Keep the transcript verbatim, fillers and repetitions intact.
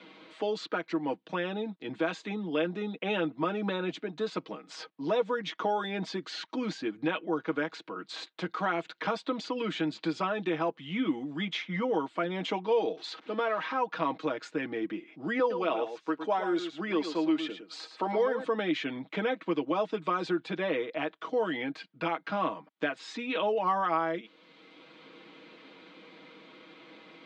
Full spectrum of planning, investing, lending, and money management disciplines. Leverage Corient's exclusive network of experts to craft custom solutions designed to help you reach your financial goals, no matter how complex they may be. Real wealth requires real solutions. For more information, connect with a wealth advisor today at corient dot com. That's C O R I